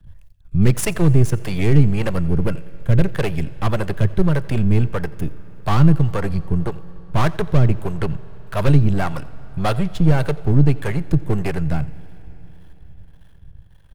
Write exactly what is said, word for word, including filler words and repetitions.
Mexico தேசத்து ஏழை மீனவன் ஒருவன் கடற்கரையில் அவனது கட்டுமரத்தில் மேல் படுத்து பானகம் பருகிக் கொண்டும் பாட்டு பாடிக்கொண்டும் கவலையில்லாமல் மகிழ்ச்சியாக பொழுதை கழித்துக் கொண்டிருந்தான்.